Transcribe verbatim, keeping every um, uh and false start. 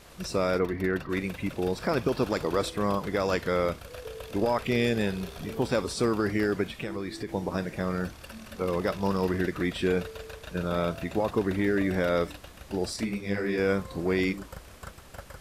inside over here, greeting people. It's kind of built up like a restaurant. We got like a, you walk in and you're supposed to have a server here, but you can't really stick one behind the counter. So I got Mona over here to greet you. And uh, if you walk over here, you have a little seating area to wait.